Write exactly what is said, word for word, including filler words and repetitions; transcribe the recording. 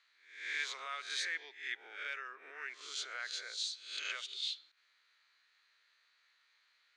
It has allowed disabled people better, more inclusive access to justice.